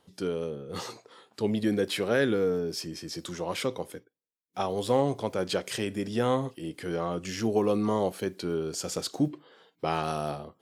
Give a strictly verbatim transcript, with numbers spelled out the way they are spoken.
Te- ton milieu naturel, euh, c'est c'est- c'est toujours un choc en fait. À onze ans, quand tu as déjà créé des liens et que hein, du jour au lendemain, en fait, euh, ça, ça se coupe, bah,